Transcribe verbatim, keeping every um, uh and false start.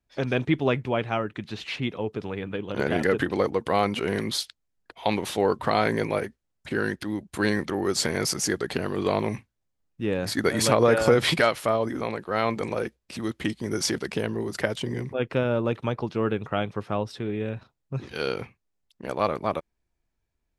And then people like Dwight Howard could just cheat openly and they let it And you got happen. people like LeBron James on the floor crying and like peering through, peering through his hands to see if the camera's on him. You Yeah. see that? You And saw like that uh clip? He got fouled. He was on the ground and like he was peeking to see if the camera was catching him. like uh like Michael Jordan crying for fouls too, yeah. Yeah, yeah. A lot of, lot of